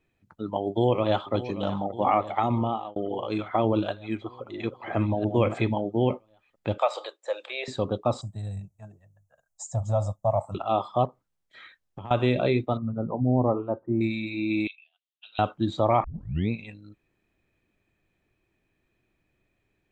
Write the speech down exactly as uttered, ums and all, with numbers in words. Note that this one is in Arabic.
الموضوع ويخرج إلى موضوعات عامة، أو يحاول أن يدخ- يقحم موضوع في موضوع بقصد التلبيس وبقصد استفزاز الطرف الآخر. فهذه أيضا من الأمور التي أنا بصراحة